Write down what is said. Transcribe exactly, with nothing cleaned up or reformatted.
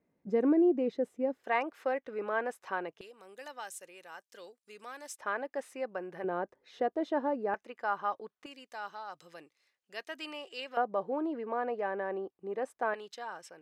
जर्मनीदेशस्य Frankfurt विमानस्थानके मङ्गलवासरे रात्रौ विमानस्थानकस्य बन्धनात् शतशः यात्रिकाः उत्तीरिताः अभवन्। गतदिने एव बहूनि विमानयानानि निरस्तानि च आसन्।